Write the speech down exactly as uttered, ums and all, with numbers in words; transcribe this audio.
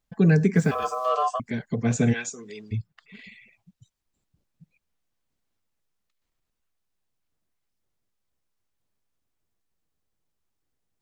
Aku nanti ke sana ke, ke Pasar Ngasem ini.